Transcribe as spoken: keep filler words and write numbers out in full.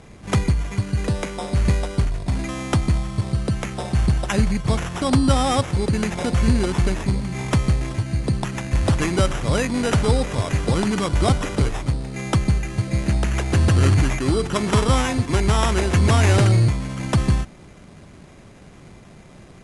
Äiti verstanden, wo will ich zur Tür stecken? Denn das Zeugen des Sofas wollen über Gott sprechen. vierzig Uhr kommt rein, mein Name ist Meier.